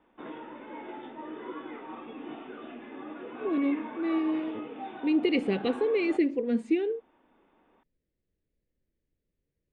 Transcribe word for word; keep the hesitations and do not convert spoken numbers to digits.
Bueno, me, me interesa. Pásame esa información.